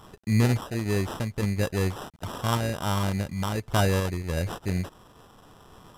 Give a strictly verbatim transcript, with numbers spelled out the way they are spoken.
ministry was something that was high on my priority list, and